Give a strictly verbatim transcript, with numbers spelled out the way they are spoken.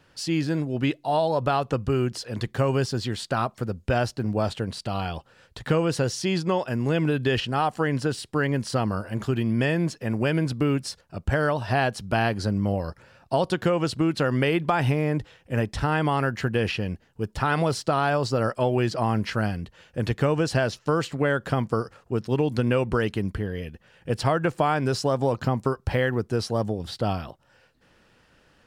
season will be all about the boots, and Tecovas is your stop for the best in Western style. Tecovas has seasonal and limited edition offerings this spring and summer, including men's and women's boots, apparel, hats, bags, and more. All Tecovas boots are made by hand in a time-honored tradition with timeless styles that are always on trend. And Tecovas has first wear comfort with little to no break-in period. It's hard to find this level of comfort paired with this level of style.